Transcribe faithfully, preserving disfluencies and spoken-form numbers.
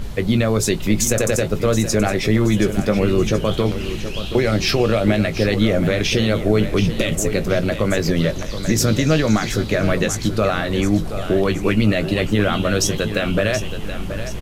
egy Ineos, egy Quickstep, tehát a tradicionális, a jó időfutamozó csapatok olyan sorral mennek el egy ilyen versenyre, hogy, hogy perceket vernek a mezőnyre. Viszont itt nagyon máshogy kell majd ezt kitalálniuk, hogy, hogy mindenkinek nyilvánban összetett embere.